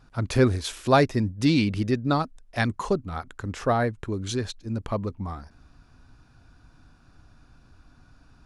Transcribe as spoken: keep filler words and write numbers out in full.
Until his flight, indeed, he did not and could not contrive to exist in the public mind.